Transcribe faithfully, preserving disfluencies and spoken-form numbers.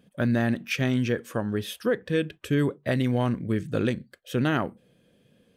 and then change it from restricted to anyone with the link. So now,